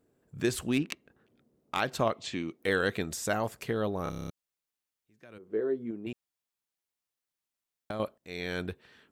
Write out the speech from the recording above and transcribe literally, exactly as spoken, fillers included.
This week, I talked to Eric in South Carolina. He's got a very unique and